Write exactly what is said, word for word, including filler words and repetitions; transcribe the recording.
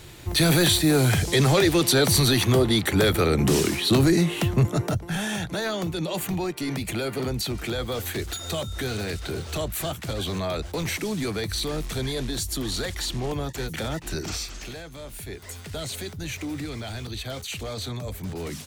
Tja, wisst ihr, in Hollywood setzen sich nur die Cleveren durch, so wie ich. Naja, und in Offenburg gehen die Cleveren zu Clever Fit. Top-Geräte, Top-Fachpersonal und Studiowechsler trainieren bis zu sechs Monate gratis. Clever Fit, das Fitnessstudio in der Heinrich-Herz-Straße in Offenburg.